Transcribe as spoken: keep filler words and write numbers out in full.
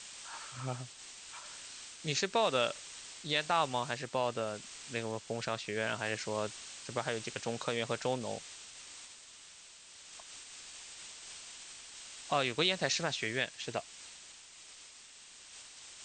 哈哈，你是报的燕大吗？还是报的那个工商学院？还是说这边还有几个中科院和中农？哦，有个烟台师范学院，是的。